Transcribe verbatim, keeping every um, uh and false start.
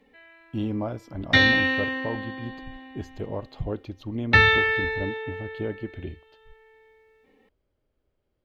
Ehemals ein Alm- und Bergbaugebiet ist der Ort heute zunehmend durch den Fremdenverkehr geprägt.